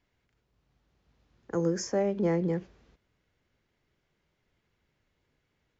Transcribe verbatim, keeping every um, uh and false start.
лысая няня